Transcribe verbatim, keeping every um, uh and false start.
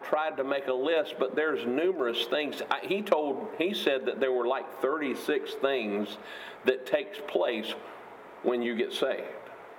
tried to make a list, but there's numerous things. I, he told, he said that there were like thirty-six things that takes place when you get saved.